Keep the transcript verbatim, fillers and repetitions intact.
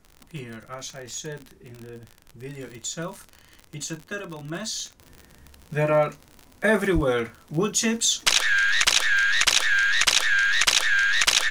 Here, as I said in the video itself, it's a terrible mess. There are everywhere wood chips,